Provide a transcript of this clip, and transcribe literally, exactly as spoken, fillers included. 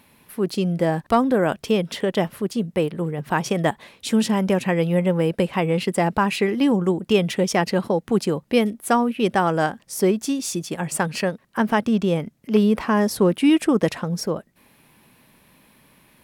附近的 Bundoora 电车站附近被路人发现的。凶杀案调查人员认为，被害人是在八十六路电车下车后不久便遭遇到了随机袭击而丧生。案发地点离他所居住的场所